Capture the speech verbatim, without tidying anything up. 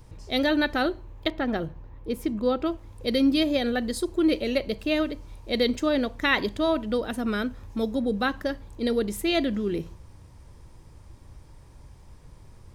e ngal natal ƴettangal e sit goto eɗen jeehi hen ladde sukkunde e leɗɗe kewɗe eɗen coyno kaaƴe towde dow asaman mo gobu bakka ina wodi seedo duule